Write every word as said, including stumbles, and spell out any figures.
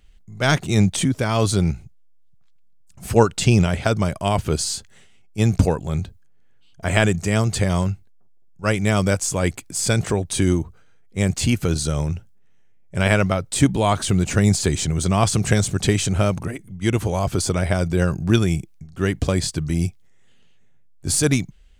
back in two thousand fourteen, I had my office in Portland. I had it downtown. Right now, that's like central to Antifa zone. And I had about two blocks from the train station. It was an awesome transportation hub, great, beautiful office that I had there, really great place to be. The city